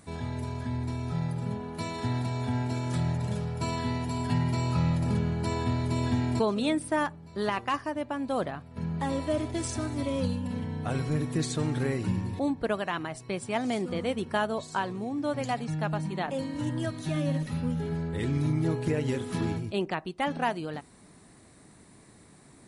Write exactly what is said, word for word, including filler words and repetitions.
Comienza La Caja de Pandora. Al verte sonreír. Al verte sonreír. Un programa especialmente dedicado al mundo de la discapacidad. El niño que ayer fui. El niño que ayer fui. En Capital Radio. La